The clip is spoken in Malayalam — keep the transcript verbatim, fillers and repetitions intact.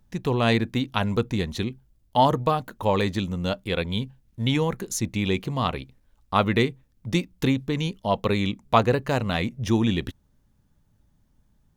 തൊള്ളായിരത്തി അമ്പത്തിയഞ്ചിൽ ഓർബാക്ക് കോളേജിൽ നിന്ന് ഇറങ്ങി ന്യൂയോർക്ക് സിറ്റിയിലേക്ക് മാറി, അവിടെ ദി ത്രീപെന്നി ഓപ്പറയിൽ പകരക്കാരനായി ജോലി ലഭിച്ചു.